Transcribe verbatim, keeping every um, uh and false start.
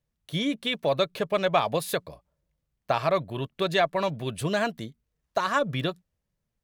କି କି ପଦକ୍ଷେପ ନେବା ଆବଶ୍ୟକ, ତାହାର ଗୁରୁତ୍ୱ ଯେ ଆପଣ ବୁଝୁନାହାନ୍ତି, ତାହା ବିର...